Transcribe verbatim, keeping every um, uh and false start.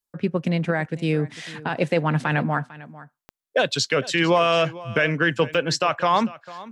people can interact with you uh, if they want to find out more. Yeah, just go to uh, ben greenfield fitness dot com.